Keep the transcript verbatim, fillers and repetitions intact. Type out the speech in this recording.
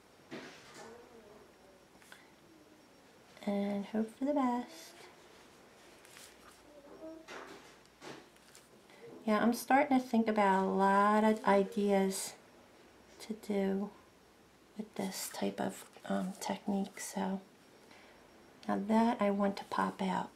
and hope for the best. Yeah, I'm starting to think about a lot of ideas to do with this type of um, technique. So now that I want to pop out.